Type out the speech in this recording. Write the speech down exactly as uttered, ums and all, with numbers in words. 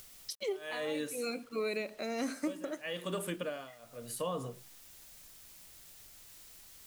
É Ai, isso. Que loucura. Pois é. Aí quando eu fui pra, pra Viçosa,